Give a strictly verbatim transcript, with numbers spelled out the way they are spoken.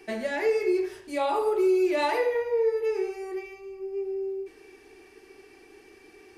Yodi, yodi,